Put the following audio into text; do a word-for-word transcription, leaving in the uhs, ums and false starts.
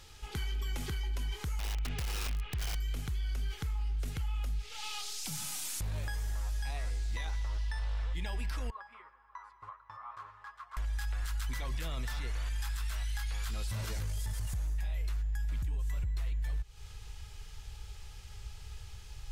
You know we cool up here. We go dumb and shit. No, sorry. Hey, we do it for the Baco.